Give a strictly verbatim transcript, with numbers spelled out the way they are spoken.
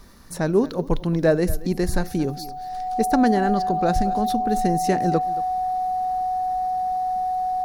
Salud, oportunidades y desafíos. Esta mañana nos complacen con su presencia el doctor